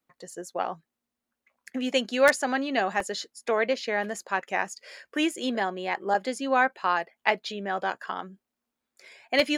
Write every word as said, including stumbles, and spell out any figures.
practice as well. If you think you or someone you know has a sh- story to share on this podcast, please email me at lovedasyouarepod at gmail dot com. And if you